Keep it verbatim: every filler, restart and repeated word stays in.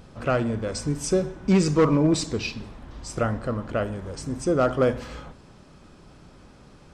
krajnje desnice, izborno uspešnim strankama krajnje desnice. Dakle,